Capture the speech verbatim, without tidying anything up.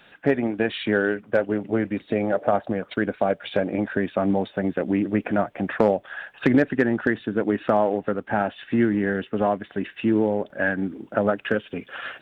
anticipating this year that we would be seeing approximately a three to five percent increase on most things that we, we cannot control. Significant increases that we saw over the past few years was obviously fuel and electricity.